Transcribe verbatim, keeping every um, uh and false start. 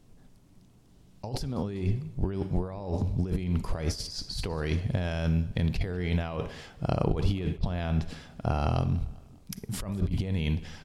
Ultimately, we're, we're all living Christ's story and, and carrying out uh, what he had planned um, from the beginning.